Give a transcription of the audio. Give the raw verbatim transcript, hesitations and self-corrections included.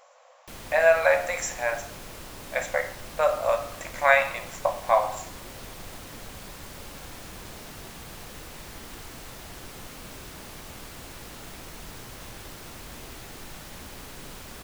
Analytics has expected a decline in stockpiles.